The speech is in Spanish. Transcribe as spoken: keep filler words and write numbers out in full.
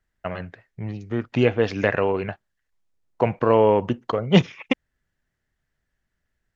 Exactamente. diez veces el de Reboina. Compro Bitcoin.